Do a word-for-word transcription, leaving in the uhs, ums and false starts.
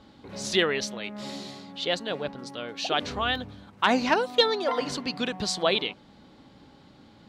Seriously. She has no weapons, though. Should I try and... I have a feeling Elise will be good at persuading.